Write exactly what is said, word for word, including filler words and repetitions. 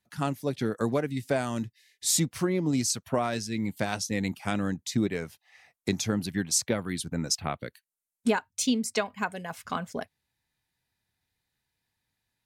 conflict, or, or what have you found supremely surprising, fascinating, counterintuitive in terms of your discoveries within this topic? Yeah, teams don't have enough conflict.